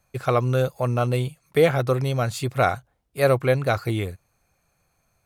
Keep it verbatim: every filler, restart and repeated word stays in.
खालामनो अन्नानै बे हादरनि मानसिफ्रा एरप्लेन गाखोयो।